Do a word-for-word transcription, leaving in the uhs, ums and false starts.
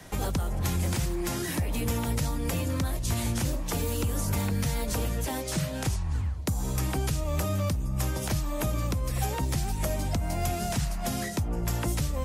Up, up, and then I heard you know I don't need much. You can use that magic touch.